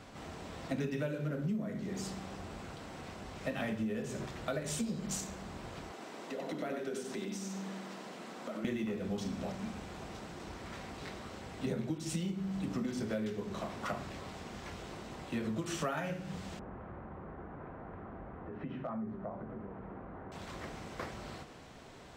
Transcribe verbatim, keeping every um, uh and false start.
and the development of new ideas. And ideas are like seeds. They occupy little space, but really they're the most important. You have a good seed, you produce a valuable crop. You have a good fry, the fish farm is profitable.